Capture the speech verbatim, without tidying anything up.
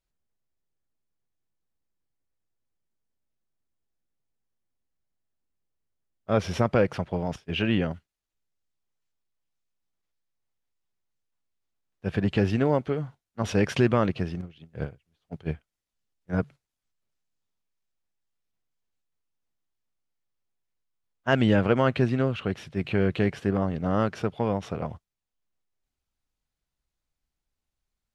Ah, c'est sympa Aix-en-Provence, c'est joli, hein. T'as fait les casinos un peu? Non, c'est Aix-les-Bains, les casinos, je dis, euh, je me suis trompé. Il y en a- Ah, mais il y a vraiment un casino, je croyais que c'était que qu'à Aix-les-Bains. Il y en a un à Aix-en-Provence alors.